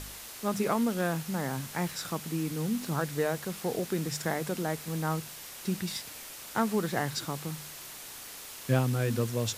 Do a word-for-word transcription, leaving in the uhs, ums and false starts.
Want die andere nou ja, eigenschappen die je noemt, hard werken, voorop in de strijd, dat lijken me nou typisch aanvoerderseigenschappen. Ja, maar dat was